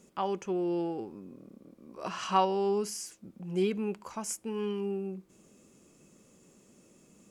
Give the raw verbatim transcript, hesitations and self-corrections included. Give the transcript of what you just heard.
Auto, Haus, Nebenkosten,